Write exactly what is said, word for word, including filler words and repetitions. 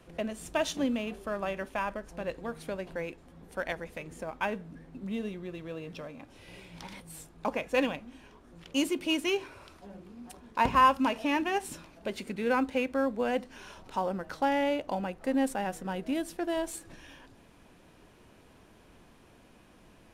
and it's specially made for lighter fabrics, but it works really great for everything. So I'm really, really, really enjoying it. And it's okay. So anyway, easy peasy. I have my canvas, but you could do it on paper, wood, polymer clay. Oh my goodness, I have some ideas for this.